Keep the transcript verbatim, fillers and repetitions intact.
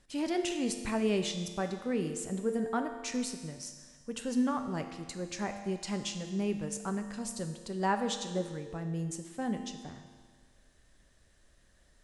She had introduced palliations by degrees and with an unobtrusiveness which was not likely to attract the attention of neighbours unaccustomed to lavish delivery by means of furniture van.